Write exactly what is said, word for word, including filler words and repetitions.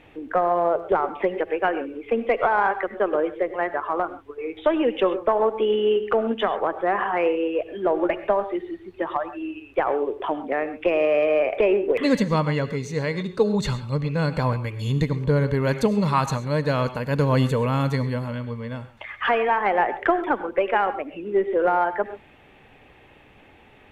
個男性就比較容易升職啦，咁就女性咧就可能會需要做多啲工作或者係努力多少少先至可以有同樣嘅機會。呢個情況係咪尤其是喺嗰啲高層嗰邊咧較為明顯啲咁多咧？譬如話中下層咧就大家都可以做啦，即係咁樣係咪會唔會咧？係啦係啦，高層會比較明顯少少啦。咁